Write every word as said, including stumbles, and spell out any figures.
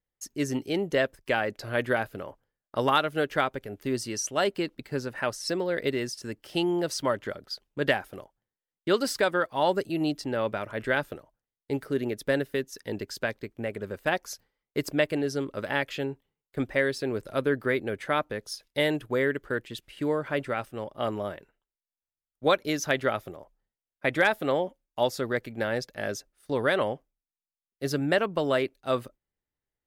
is an in-depth guide to hydrofinol. A lot of nootropic enthusiasts like it because of how similar it is to the king of smart drugs, modafinil. You'll discover all that you need to know about hydrofinol, including its benefits and expected negative effects, its mechanism of action, comparison with other great nootropics, and where to purchase pure hydrofinol online. What is hydrofinol? Hydrofinol, also recognized as florenol, is a metabolite of